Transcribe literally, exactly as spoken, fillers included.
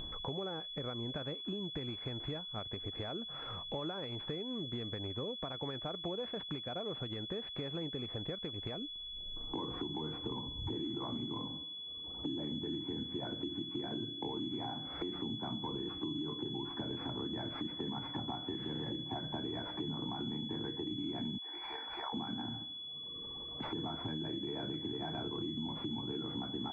como la herramienta de inteligencia artificial. Hola Einstein, bienvenido. Para comenzar, ¿puedes explicar a los oyentes qué es la inteligencia artificial? Por supuesto, querido amigo. La inteligencia artificial, o I A, es un campo de estudio que busca desarrollar sistemas capaces de realizar tareas que normalmente requerirían inteligencia humana. Se basa en la idea de crear algoritmos y modelos matemáticos